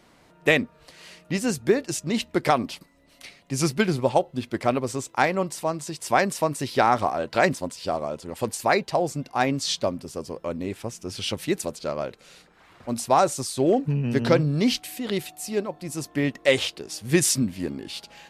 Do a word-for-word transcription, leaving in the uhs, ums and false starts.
Denn dieses Bild ist nicht bekannt. Dieses Bild ist überhaupt nicht bekannt, aber es ist einundzwanzig, zweiundzwanzig Jahre alt, dreiundzwanzig Jahre alt sogar. Von zweitausendeins stammt es, also, oh nee, fast, das ist schon vierundzwanzig Jahre alt. Und zwar ist es so, mhm. wir können nicht verifizieren, ob dieses Bild echt ist. Wissen wir nicht.